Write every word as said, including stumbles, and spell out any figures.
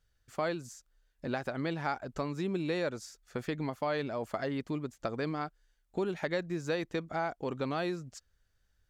فايلز اللي هتعملها، تنظيم اللايرز في فيجما فايل او في اي تول بتستخدمها، كل الحاجات دي ازاي تبقى organized